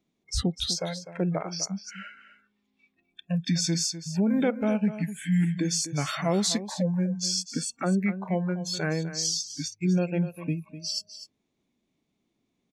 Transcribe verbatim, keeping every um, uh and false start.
sozusagen verlassen. Und dieses wunderbare Gefühl des Nachhausekommens, des Angekommenseins, des inneren Friedens,